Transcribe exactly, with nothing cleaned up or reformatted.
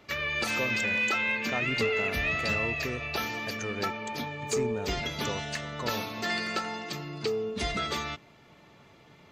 Contact kalimata karaoke at the rate gmail dot com.